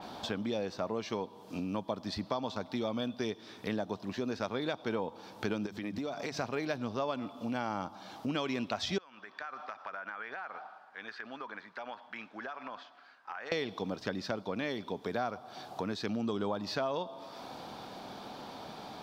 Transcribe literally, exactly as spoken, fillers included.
En vía de desarrollo no participamos activamente en la construcción de esas reglas, pero, pero en definitiva esas reglas nos daban una, una orientación de cartas para navegar en ese mundo que necesitamos vincularnos a él, comercializar con él, cooperar con ese mundo globalizado.